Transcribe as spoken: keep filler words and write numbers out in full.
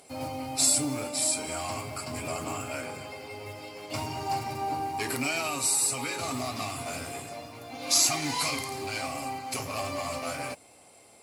सूरज से आंख मिलाना है, एक नया सवेरा लाना है, संकल्प नया दोहराना है।